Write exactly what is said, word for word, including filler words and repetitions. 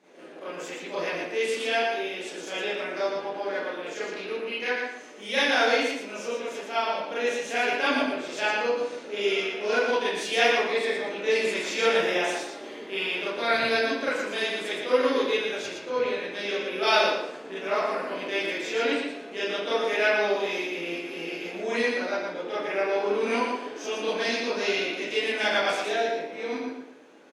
con los equipos de anestesia, eh, se nos había trancado un poco la coordinación quirúrgica y a la vez nosotros estábamos precisando, estamos precisando eh, poder potenciar lo que es el comité de infecciones de A S A. Eh, el doctor Aníbal Dutra es un médico infectólogo que tiene las historias en el medio privado de trabajo en el comité de infecciones, y el doctor Gerardo eh, eh, Buren, el doctor Gerardo Bruno, son dos médicos de, que tienen una capacidad de gestión